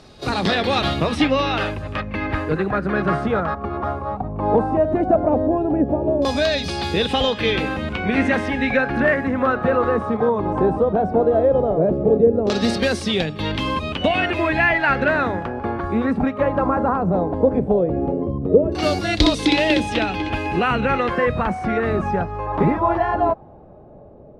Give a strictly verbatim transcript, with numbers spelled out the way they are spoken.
Tá na veia, bora! Vamos embora! Eu digo mais ou menos assim, ó. O cientista profundo me falou uma vez. Ele falou o quê? Me disse assim, diga três desmantelos nesse mundo. Você soube responder a ele ou não? Respondi ele não. Ele disse bem assim, ó. Doido, mulher e ladrão. E lhe expliquei ainda mais a razão. O que foi? Doido não tem consciência. Ladrão não tem paciência. E mulher não...